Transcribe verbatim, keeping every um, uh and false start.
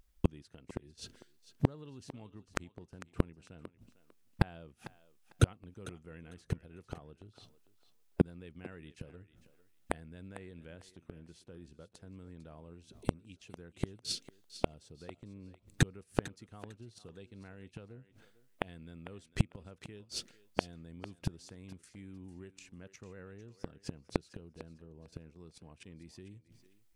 of these countries, relatively small group of people, ten to twenty percent, have gotten to go to very nice competitive colleges, and then they've married each other, and then they invest, according to studies, about ten million dollars in each of their kids, uh, so they can go to fancy colleges, so they can marry each other, and then those people have kids, and they move to the same few rich metro areas like San Francisco, Denver, Los Angeles, Washington, D C,